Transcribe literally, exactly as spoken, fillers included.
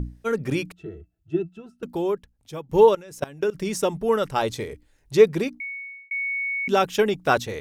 પણ ગ્રીક છે, જે ચુસ્ત કોટ, ઝભ્ભો અને સેન્ડલથી સંપૂર્ણ થાય છે, જે ગ્રીક લાક્ષણિકતા છે.